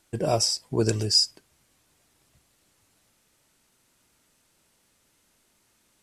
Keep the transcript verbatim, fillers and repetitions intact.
us with a list.